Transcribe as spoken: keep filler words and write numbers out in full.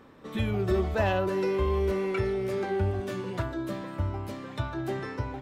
to the valley.